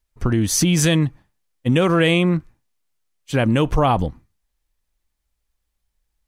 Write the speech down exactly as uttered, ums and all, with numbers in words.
Purdue's season, and Notre Dame should have no problem